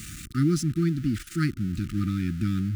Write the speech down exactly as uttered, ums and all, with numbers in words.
I wasn't going to be frightened at what I had done.